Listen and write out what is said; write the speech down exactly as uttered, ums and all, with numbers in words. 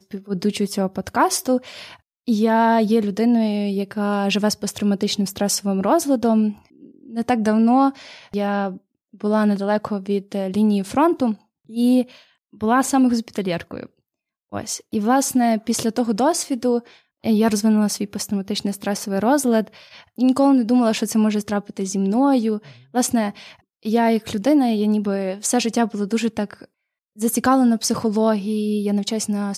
співведучу цього подкасту. Я є людиною, яка живе з посттравматичним стресовим розладом. Не так давно я була недалеко від лінії фронту і була саме госпітальєркою. Ось. І, власне, після того досвіду я розвинула свій посттравматичний стресовий розлад. І ніколи не думала, що це може трапити зі мною. Власне, я як людина, я ніби все життя була дуже так зацікавлена психологією, я навчаюся на